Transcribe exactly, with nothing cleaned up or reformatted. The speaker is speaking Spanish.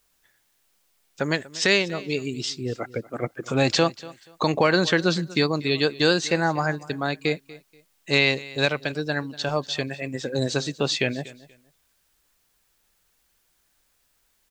También, sí, no, y, y sí, respeto, respeto. De hecho, concuerdo en cierto sentido contigo. Yo, yo decía nada más el tema de que eh, de repente tener muchas opciones en esa- en esas situaciones.